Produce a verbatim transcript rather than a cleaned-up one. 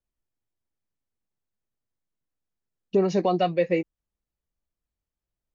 Yo no sé cuántas veces.